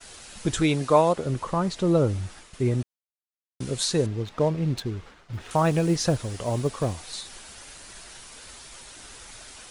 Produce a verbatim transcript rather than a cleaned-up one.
Between God and Christ alone, the indictment of sin was gone into and finally settled on the cross.